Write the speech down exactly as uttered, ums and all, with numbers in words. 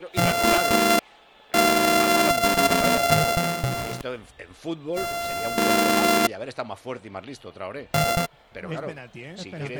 Esto en, en fútbol sería un poco más y haber estado más fuerte y más listo, Traoré. Pero claro, penalti, ¿eh? si, quiere,